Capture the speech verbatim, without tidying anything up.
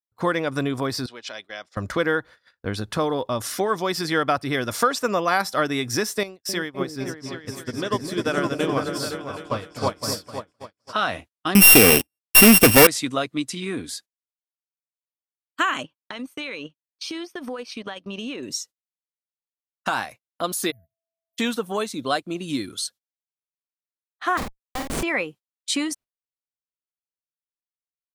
recording of the new voices, which I grabbed from Twitter. There's a total of four voices you're about to hear. The first and the last are the existing Siri voices. It's the middle two that are the new ones. I'll play it twice. Hi, I'm Siri. Choose the voice you'd like me to use. Hi, I'm Siri. Choose the voice you'd like me to use. Hi, I'm Siri. Choose the voice you'd like me to use. Hi, I'm Siri. Choose